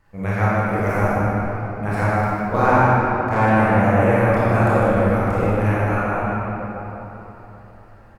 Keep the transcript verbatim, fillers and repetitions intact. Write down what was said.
นะครับเอกสารนะครับว่าการอย่างไรนะครับคำถามต่อไปเป็นคำถามเท็จนะฮะตามนั้น